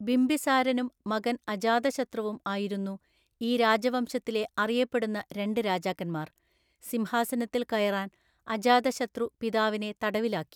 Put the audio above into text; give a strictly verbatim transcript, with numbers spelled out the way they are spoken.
ബിംബിസാരനും മകൻ അജാതശത്രുവും ആയിരുന്നു ഈ രാജവംശത്തിലെ അറിയപ്പെടുന്ന രണ്ട് രാജാക്കന്മാർ. സിംഹാസനത്തിൽ കയറാൻ അജാതശത്രു പിതാവിനെ തടവിലാക്കി.